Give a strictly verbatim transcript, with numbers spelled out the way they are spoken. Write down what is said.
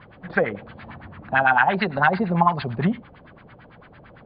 twee. Nou, nou, hij zit, hij zit normaal dus op drie.